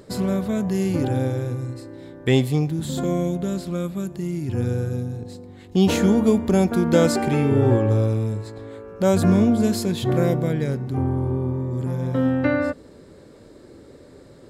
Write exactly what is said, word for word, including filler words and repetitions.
As lavadeiras, bem-vindo sol das lavadeiras, enxuga o pranto das crioulas, das mãos dessas trabalhadoras.